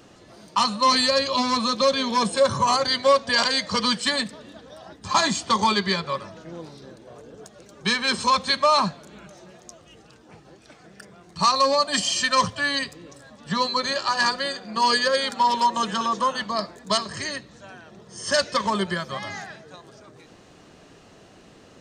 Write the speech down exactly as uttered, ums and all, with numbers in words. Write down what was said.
از ناحیه آوازداری واسه خواهر ما دهه کدوچی پنج تا غالبیت دارد. بیبی فاطمه پهلوان شناختی جمهوری همین ناحیه مولانا جلال‌دین بلخی سه تا غالبیت دارد.